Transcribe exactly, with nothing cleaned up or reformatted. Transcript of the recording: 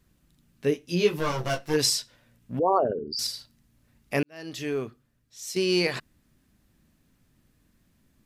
the evil that this was, and then to see